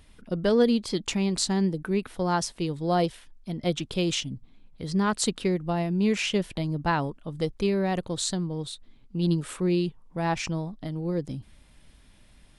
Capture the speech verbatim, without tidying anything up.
ability to transcend the Greek philosophy of life and education is not secured by a mere shifting about of the theoretical symbols meaning free, rational, and worthy.